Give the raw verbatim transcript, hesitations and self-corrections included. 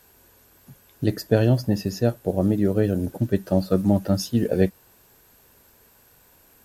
L'expérience nécessaire pour améliorer une compétence augmente ainsi avec le temps.